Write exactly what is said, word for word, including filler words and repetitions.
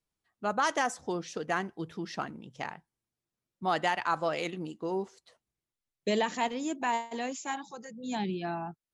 و بعد از خشک شدن اتوشان میکرد. مادر اوایل میگفت بالاخره یه بلای سر خودت میاری یا